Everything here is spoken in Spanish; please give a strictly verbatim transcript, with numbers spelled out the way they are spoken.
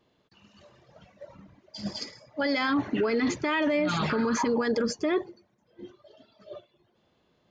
Hola, buenas tardes, ¿cómo se encuentra usted?